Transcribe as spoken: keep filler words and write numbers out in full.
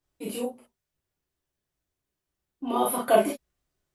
يوتيوب. ما فكرتش